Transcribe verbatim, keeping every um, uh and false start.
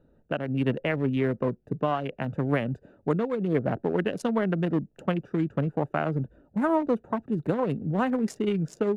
that are needed every year, both to buy and to rent. We're nowhere near that, but we're somewhere in the middle, twenty-three, twenty-four thousand. Where are all those properties going? Why are we seeing so